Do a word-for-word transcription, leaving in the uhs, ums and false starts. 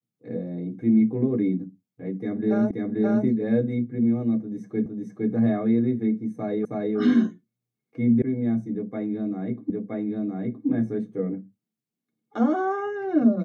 é, imprimir colorido. Aí ele tem a brilhante, Ah, tem a brilhante ideia de imprimir uma nota de cinquenta de cinquenta real e ele vê que saiu, saiu, que deu imprimir assim, deu para enganar e deu para enganar e começa a história. ah,